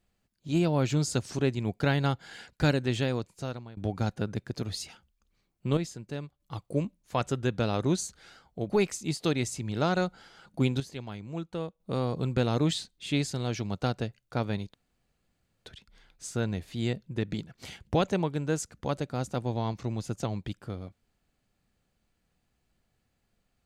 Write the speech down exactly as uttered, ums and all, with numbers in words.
Ei au ajuns să fure din Ucraina, care deja e o țară mai bogată decât Rusia. Noi suntem acum, față de Belarus, o cu istorie similară, cu industrie mai multă în Belarus și ei sunt la jumătate ca venituri. Să ne fie de bine. Poate mă gândesc, poate că asta vă va înfrumuseța un pic